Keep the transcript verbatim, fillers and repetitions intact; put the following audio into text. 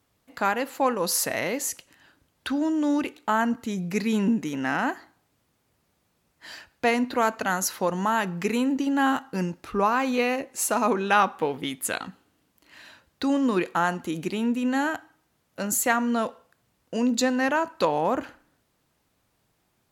care folosesc tunuri antigrindină pentru a transforma grindina în ploaie sau lapoviță. Tunuri antigrindină înseamnă un generator